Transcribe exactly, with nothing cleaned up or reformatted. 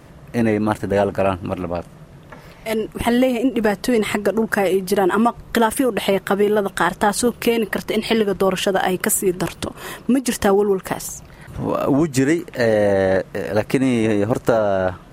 inay maarta dagaal galaan mar labaad ان حليه إن دبعتوين حق دولك إجران أما قلافي ودحية قبيلة قارتاسو كان كرت إن حلقة دور شذا أي كسي درتو مجرت أول والكاس وجري آه لكني هرتا